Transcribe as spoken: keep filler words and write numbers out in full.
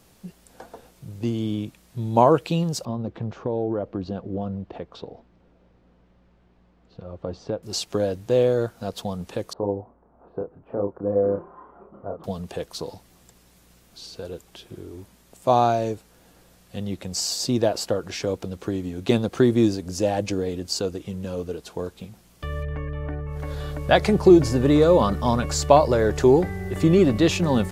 The markings on the control represent one pixel. So if I set the spread there, that's one pixel. Set the choke there, that's one pixel. Set it to five, and you can see that start to show up in the preview. Again, the preview is exaggerated so that you know that it's working. That concludes the video on Onyx Spot Layer tool. If you need additional information,